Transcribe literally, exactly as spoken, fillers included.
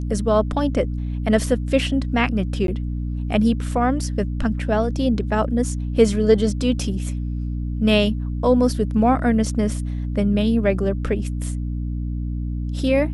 is well appointed and of sufficient magnitude, and he performs with punctuality and devoutness his religious duties, nay, almost with more earnestness than many regular priests. Here